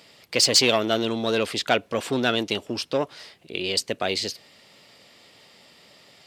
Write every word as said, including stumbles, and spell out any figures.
que se siga ahondando en un modelo fiscal profundamente injusto y este país es